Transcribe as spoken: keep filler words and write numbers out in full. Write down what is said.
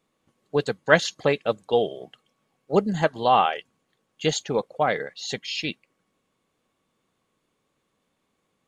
With a breastplate of gold, wouldn't have lied just to acquire six sheep.